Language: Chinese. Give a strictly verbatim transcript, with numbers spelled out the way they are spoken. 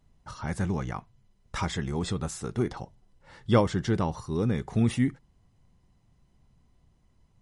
还在洛阳，他是刘秀的死对头，要是知道河内空虚，